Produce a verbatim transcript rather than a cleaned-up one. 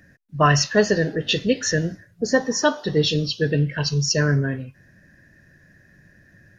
Vice President Richard Nixon was at the subdivision's ribbon-cutting ceremony.